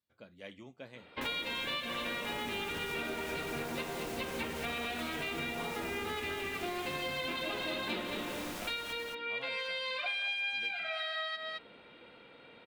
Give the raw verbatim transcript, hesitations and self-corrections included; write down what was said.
कर, या यूं कहें